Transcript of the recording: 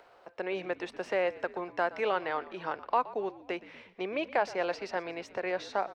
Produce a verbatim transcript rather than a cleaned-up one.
herättänyt ihmetystä se, että kun tämä tilanne on ihan akuutti, niin mikä siellä sisäministeriössä